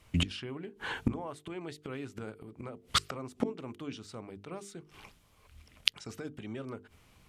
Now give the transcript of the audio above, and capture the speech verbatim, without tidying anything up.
дешевле. Ну а стоимость проезда на, с транспондером той же самой трассы составит примерно